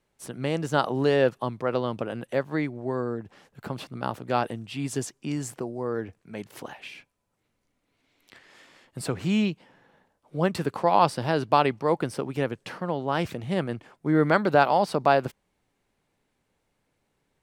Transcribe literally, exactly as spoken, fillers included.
So man does not live on bread alone, but on every word that comes from the mouth of God. And Jesus is the Word made flesh. And so he went to the cross and had his body broken so that we could have eternal life in him. And we remember that also by the